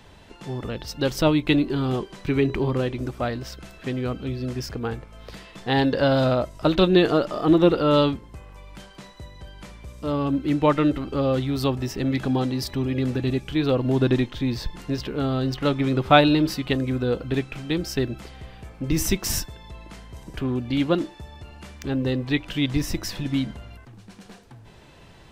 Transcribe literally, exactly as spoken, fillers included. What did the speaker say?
overrides. That's how you can uh, prevent overwriting the files when you are using this command. And uh, alternate uh, another uh, um, important uh, use of this M V command is to rename the directories or move the directories. Inst uh, instead of giving the file names, you can give the directory name, same D six to D one, and then directory D six will be